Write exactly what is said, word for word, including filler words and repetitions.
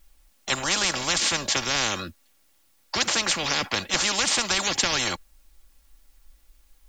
and really listen to them, good things will happen. If you listen, they will tell you.